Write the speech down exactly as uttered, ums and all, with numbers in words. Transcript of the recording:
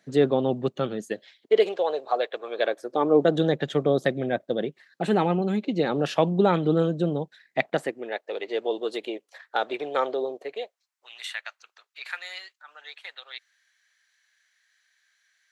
যে গণ অভ্যুত্থান হয়েছে, এটা কিন্তু অনেক ভালো একটা ভূমিকা রাখছে। তো আমরা ওটার জন্য একটা ছোট সেগমেন্ট রাখতে পারি। আসলে আমার মনে হয় কি যে আমরা সবগুলো আন্দোলনের জন্য একটা সেগমেন্ট রাখতে পারি, যে বলবো যে কি আহ, বিভিন্ন আন্দোলন থেকে উনিশশো একাত্তর। তো এখানে আমরা রেখে ধরো